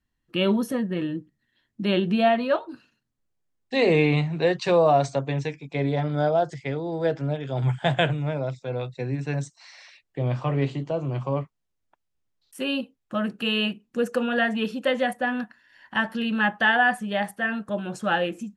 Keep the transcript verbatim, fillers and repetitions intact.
que uses del, del diario. Sí, de hecho hasta pensé que querían nuevas, dije, "Uh, voy a tener que comprar nuevas, pero que dices que mejor viejitas, mejor. Sí, porque pues como las viejitas ya están aclimatadas y ya están como suavecitas